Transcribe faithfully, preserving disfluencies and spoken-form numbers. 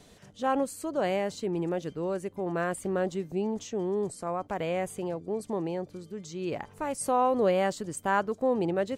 Já no sudoeste, mínima de doze com máxima de vinte e um. Sol aparece em alguns momentos do dia. Faz sol no oeste do estado com mínima de